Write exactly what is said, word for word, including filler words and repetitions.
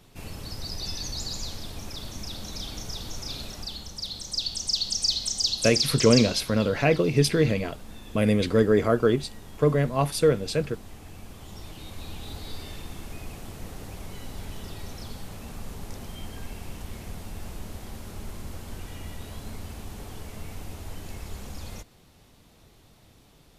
Thank you for joining us for another Hagley History Hangout. My name is Gregory Hargreaves, Program Officer in the Center.